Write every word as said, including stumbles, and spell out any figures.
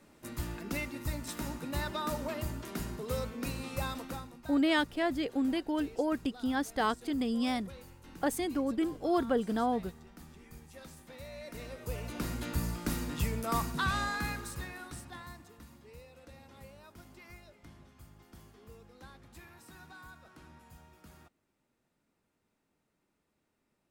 उ'नें आखेआ जे उं'दे कोल होर टिक्कियां स्टाक च नेईं हैन। असें दो दिन होर बलगना होग।